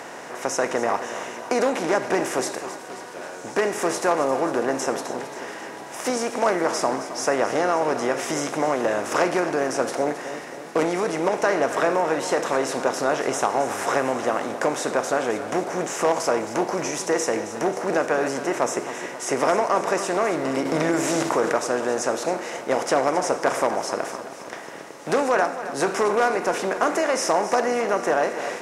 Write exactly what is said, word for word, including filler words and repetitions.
face à la caméra. Et donc il y a Ben Foster. Ben Foster dans le rôle de Lance Armstrong. Physiquement il lui ressemble, ça il n'y a rien à en redire. Physiquement il a la vraie gueule de Lance Armstrong. Au niveau du mental, il a vraiment réussi à travailler son personnage et ça rend vraiment bien. Il campe ce personnage avec beaucoup de force, avec beaucoup de justesse, avec beaucoup d'impériosité. Enfin, c'est vraiment impressionnant. Il, il le vit, quoi, le personnage de Lance Armstrong, et on retient vraiment sa performance à la fin. Donc voilà, The Program est un film intéressant, pas dénué d'intérêt.